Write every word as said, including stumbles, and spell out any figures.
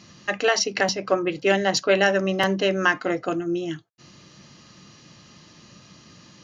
La clásica se convirtió en la escuela dominante en macroeconomía.